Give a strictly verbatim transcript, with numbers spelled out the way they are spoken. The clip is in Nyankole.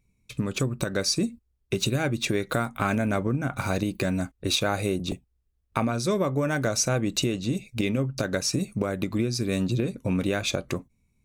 Ekipimo ky'obutagasi ekiri aha bicweka ana na buna ahari igana eshaaha egi. Amazooba goona ga sabiiti egi gaine obutagasi bwa diguri ezirengire omuri ashatu.